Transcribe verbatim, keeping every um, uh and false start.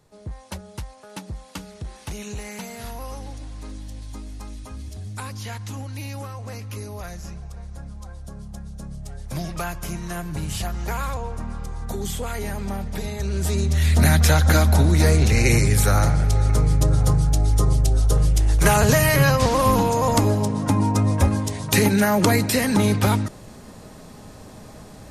Ni leo, acha tu niwaweke wazi, mubaki na mishangao kuswa ya mapenzi, nataka kuyaeleza. Na leo tena waiteni papa